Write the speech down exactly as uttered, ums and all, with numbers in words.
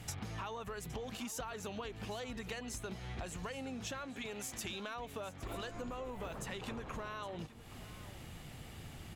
However, its bulky size and weight played against them as reigning champions Team Alpha flipped them over, taking the crown.